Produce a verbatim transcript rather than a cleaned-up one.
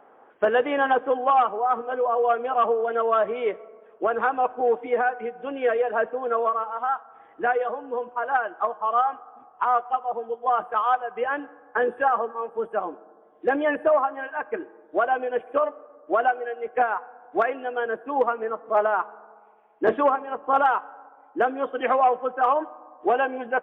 فالذين نسوا الله وأهملوا أوامره ونواهيه وانهمكوا في هذه الدنيا يلهثون وراءها لا يهمهم حلال أو حرام، عاقبهم الله تعالى بأن أنساهم أنفسهم. لم ينسوها من الأكل ولا من الشرب ولا من النكاح، وإنما نسوها من الصلاة، نسوها من الصلاة، لم يصلحوا أنفسهم ولم يزكوا